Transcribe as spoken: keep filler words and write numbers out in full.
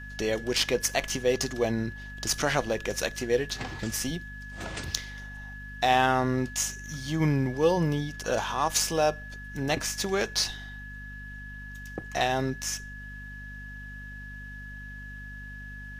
there, which gets activated when this pressure plate gets activated, you can see. And you will need a half slab next to it, and